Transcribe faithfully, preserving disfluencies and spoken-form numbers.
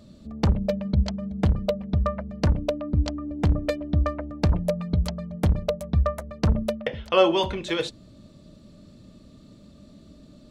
Hello, welcome to a